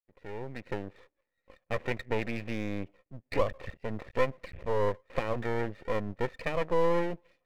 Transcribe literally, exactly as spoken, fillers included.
too, because I think maybe the gut instinct for founders in this category